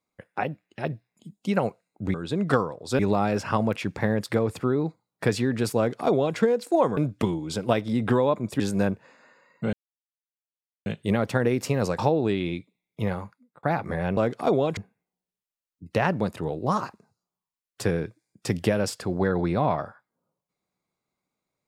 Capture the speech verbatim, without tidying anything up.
I, I, you don't readers and girls and realize how much your parents go through because you're just like, I want Transformers and booze. And like you grow up in threes and then, right. Right. you know, I turned eighteen. I was like, holy, you know, crap, man. Like I want, Dad went through a lot to, to get us to where we are.